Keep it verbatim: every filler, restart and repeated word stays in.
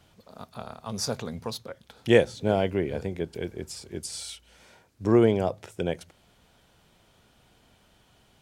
uh, unsettling prospect. Yes, no, I agree. I think it, it, it's it's brewing up the next